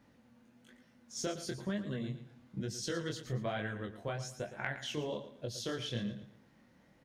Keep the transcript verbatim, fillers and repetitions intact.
Subsequently, the service provider requests the actual assertion